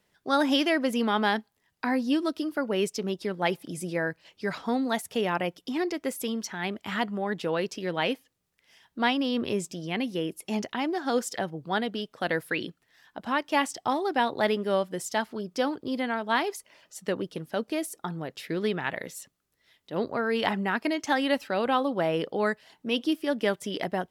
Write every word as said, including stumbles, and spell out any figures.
Well, hey there, busy mama. Are you looking for ways to make your life easier, your home less chaotic, and at the same time add more joy to your life? My name is Deanna Yates, and I'm the host of Wannabe Clutter-Free, a podcast all about letting go of the stuff we don't need in our lives so that we can focus on what truly matters. Don't worry, I'm not going to tell you to throw it all away or make you feel guilty about